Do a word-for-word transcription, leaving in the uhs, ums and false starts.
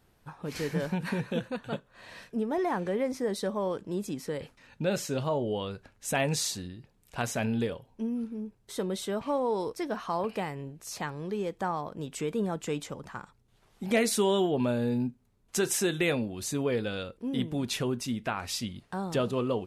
我觉得你们两个认识的时候你几岁？那时候我三十，他三六。嗯哼，什么时候这个好感强烈到你决定要追求他？应该说我们这次练舞是为了一部秋季大戏、嗯、叫做《漏